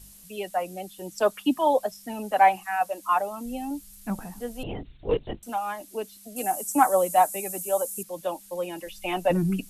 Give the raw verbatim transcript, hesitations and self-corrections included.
B, as I mentioned. So people assume that I have an autoimmune okay. disease, which it's not, which, you know, it's not really that big of a deal that people don't fully understand, but mm-hmm. pe-